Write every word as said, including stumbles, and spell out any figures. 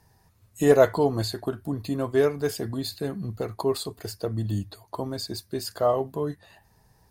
Era come se quel puntino verde seguisse un percorso prestabilito, come se Space Cowboy